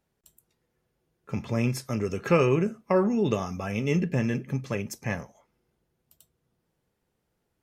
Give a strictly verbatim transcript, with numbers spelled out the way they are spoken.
Complaints under the Code are ruled on by an independent complaints panel.